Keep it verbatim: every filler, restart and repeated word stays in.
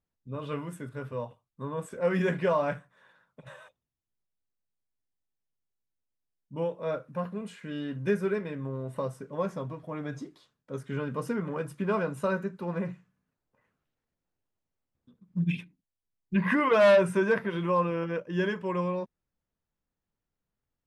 Non, j'avoue, c'est très fort. Non, non, c'est... Ah oui, d'accord, ouais. Bon, euh, par contre, je suis désolé, mais mon... Enfin, c'est... en vrai, c'est un peu problématique, parce que j'en ai pensé, mais mon head spinner vient de s'arrêter de tourner. Du coup, bah, ça veut dire que je vais devoir le... y aller pour le relancer.